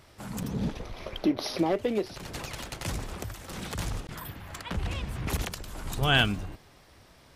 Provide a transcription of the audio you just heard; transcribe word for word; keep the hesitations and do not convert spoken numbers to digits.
Dude, sniping is... Slammed.